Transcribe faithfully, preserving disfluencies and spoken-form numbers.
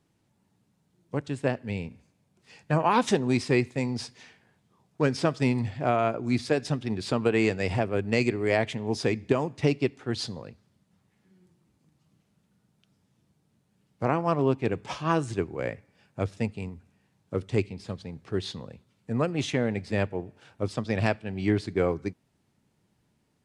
What does that mean? Now, often we say things when something, uh, we've said something to somebody and they have a negative reaction, we'll say, don't take it personally. But I want to look at a positive way of thinking of taking something personally. And let me share an example of something that happened to me years ago. The